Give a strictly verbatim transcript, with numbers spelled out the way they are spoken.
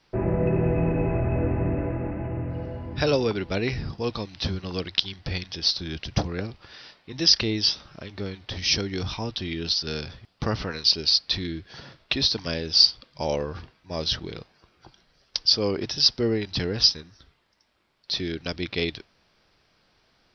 Hello everybody, welcome to another GIMP Paint Studio tutorial. In this case I'm going to show you how to use the preferences to customize our mouse wheel. So it is very interesting to navigate